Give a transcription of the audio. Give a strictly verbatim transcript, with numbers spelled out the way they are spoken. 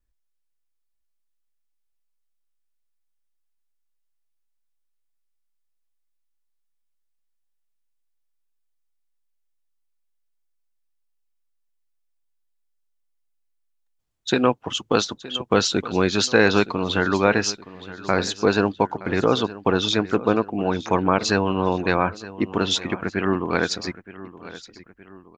Sí, no, por supuesto, por supuesto. Y como dice usted, eso de conocer lugares a veces puede ser un poco peligroso. Por eso siempre es bueno como informarse uno dónde va. Y por eso es que yo prefiero los lugares así.